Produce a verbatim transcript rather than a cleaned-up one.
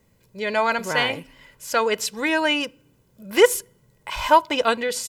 You know what I'm right. saying? So it's really, this helped me understand